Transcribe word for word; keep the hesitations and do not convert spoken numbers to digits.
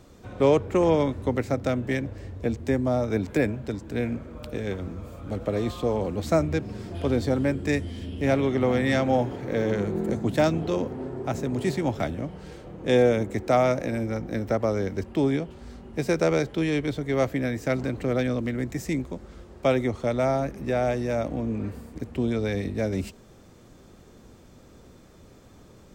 Lo otro, conversar también el tema del tren, del tren eh, Valparaíso-Los Andes. Potencialmente es algo que lo veníamos eh, escuchando hace muchísimos años, eh, que estaba en, en etapa de, de estudio. Esa etapa de estudio yo pienso que va a finalizar dentro del año dos mil veinticinco para que ojalá ya haya un estudio de, ya de ingeniería.